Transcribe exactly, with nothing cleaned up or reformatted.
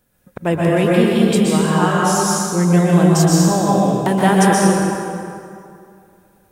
by breaking into a house where no one's home, and that's a